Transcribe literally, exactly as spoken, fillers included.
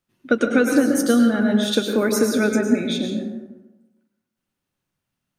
But the president still managed to force his resignation.